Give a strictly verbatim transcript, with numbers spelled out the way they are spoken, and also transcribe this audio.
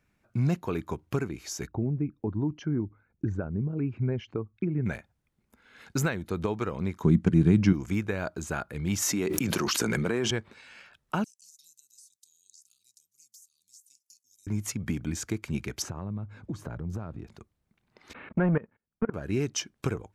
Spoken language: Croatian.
Nekoliko prvih sekundi odlučuju zanima li ih nešto ili ne. Znaju to dobro oni koji priređuju videa za emisije i društvene mreže, ali nici biblijske knjige psalama u Starom Zavjetu. Naime, prva riječ prvog